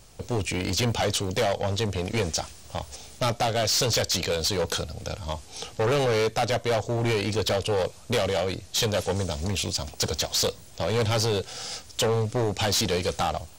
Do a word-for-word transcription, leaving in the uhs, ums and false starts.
布局已经排除掉王金平院长，哈，那大概剩下几个人是有可能的了哈。我认为大家不要忽略一个叫做廖廖乙，现在国民党秘书长这个角色啊，因为他是中部派系的一个大佬，